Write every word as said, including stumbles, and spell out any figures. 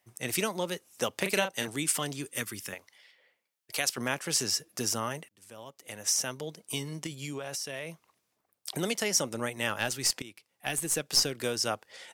And if you don't love it, they'll pick it up and refund you everything. The Casper mattress is designed, developed, and assembled in the U S A. And let me tell you something right now, as we speak, as this episode goes up,